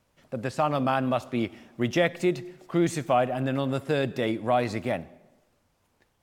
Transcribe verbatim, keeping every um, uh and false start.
that the Son of Man must be rejected, crucified, and then on the third day rise again.